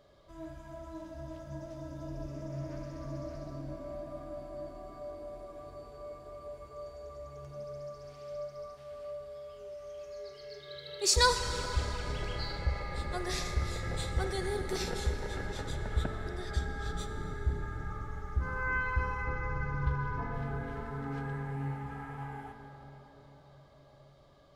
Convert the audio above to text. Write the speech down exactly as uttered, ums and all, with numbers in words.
விஷ்ணு அங்க அங்கதான் இருக்கு.